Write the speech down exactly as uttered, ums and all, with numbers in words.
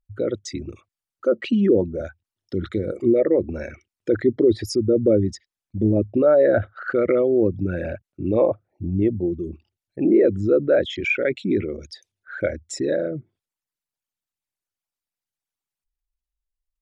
картину. Как йога, только народная. Так и просится добавить блатная, хороводная, но не буду. Нет задачи шокировать. Хотя...